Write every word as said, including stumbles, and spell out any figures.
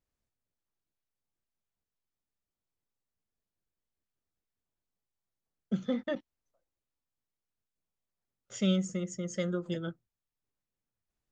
Sim, sim, sim, sem dúvida.